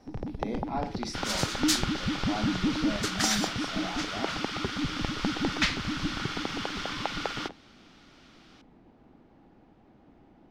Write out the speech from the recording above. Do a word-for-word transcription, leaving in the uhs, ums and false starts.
e altri storici, quali José Nana Sarabia,